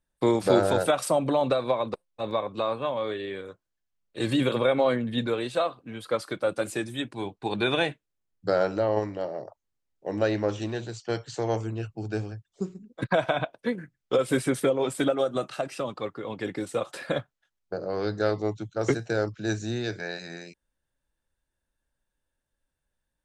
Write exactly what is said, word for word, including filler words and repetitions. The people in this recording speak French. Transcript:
Faut, faut, faut Bah, faire semblant d'avoir, d'avoir de l'argent euh, et, euh, et vivre vraiment une vie de Richard jusqu'à ce que tu atteignes cette vie pour, pour de vrai. bah là, on a, on a imaginé, j'espère que ça va venir pour de vrai. Ouais, C'est c'est- c'est la loi c'est la loi de l'attraction en quelque, en quelque sorte. Bah, regarde, en tout cas, c'était un plaisir et